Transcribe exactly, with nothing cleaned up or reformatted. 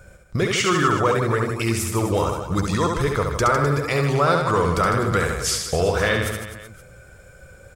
Make sure your wedding ring is the one with your pick of diamond and lab-grown diamond bands. All hand